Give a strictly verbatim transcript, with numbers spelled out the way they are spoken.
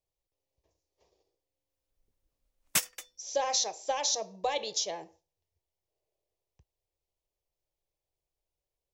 Саша, Саша Бабича.